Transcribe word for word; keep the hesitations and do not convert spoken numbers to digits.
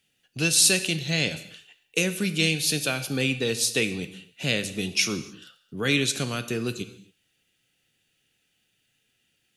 The second half, every game since I made that statement has been true. Raiders come out there looking